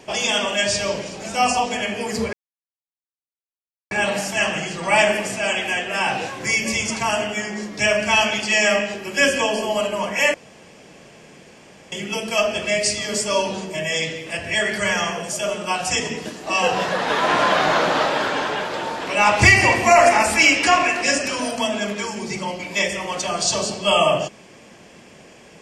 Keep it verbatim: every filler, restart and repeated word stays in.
Leon on that show. He's also been in movies with Adam's Family. He's a writer for Saturday Night Live, B E T's Comedy View, Def Comedy Jam. The list goes on and on. And you look up the next year or so, and they at the Airy Crown selling a lot of tickets. Um, but I pick him first. I see him coming. This dude, one of them dudes, he gonna be next. I want y'all to show some love.